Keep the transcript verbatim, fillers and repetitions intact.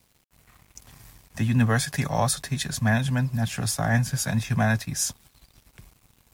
The university also teaches management, natural sciences and humanities.